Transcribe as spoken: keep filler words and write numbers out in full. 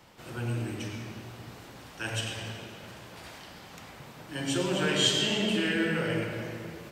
Evangelii. That's it. And so as I stand here, I